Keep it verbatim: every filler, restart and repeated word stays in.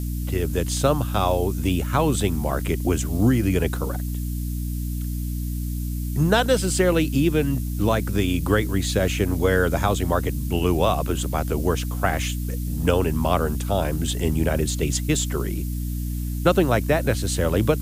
that somehow the housing market was really going to correct. Not necessarily even like the Great Recession where the housing market blew up. It was about the worst crash known in modern times in United States history. Nothing like that necessarily, but